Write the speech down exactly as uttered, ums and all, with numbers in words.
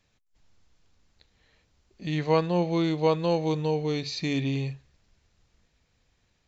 ивановы ивановы новые серии